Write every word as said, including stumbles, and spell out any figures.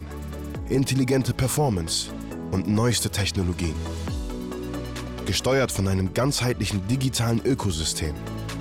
Intelligente Performance und neueste Technologien. Gesteuert von einem ganzheitlichen digitalen Ökosystem